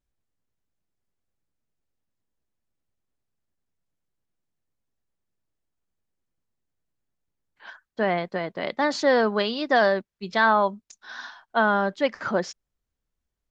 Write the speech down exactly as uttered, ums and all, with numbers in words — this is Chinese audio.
对对对，但是唯一的比较，呃，最可惜。